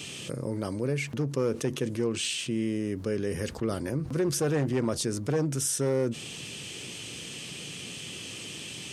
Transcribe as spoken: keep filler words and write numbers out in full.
Ogna Mureș, după Take Care Girl și Băile Herculane. Vrem să reînviem acest brand, să